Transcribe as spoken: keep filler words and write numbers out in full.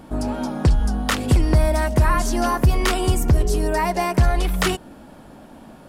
And then I got you off your knees, put you right back on your feet.